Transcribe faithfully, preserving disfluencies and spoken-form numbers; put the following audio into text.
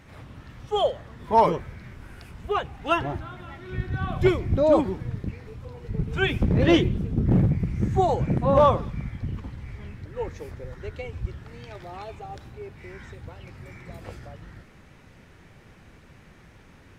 Four. Four. One. One. One. Two. Two. Two. Three. Three. Four. Four. लो show करें देखें जितनी आवाज़ आपके पेट से बाहर निकलेगी आप